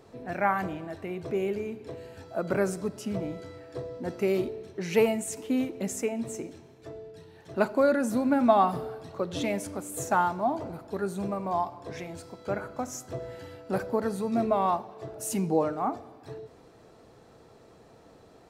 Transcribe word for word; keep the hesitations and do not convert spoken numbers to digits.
rani, na tej beli brazgotini, na tej ženski esenci. Lahko jo razumemo kot ženskost samo, lahko razumemo žensko krhkost, lahko razumemo simbolno.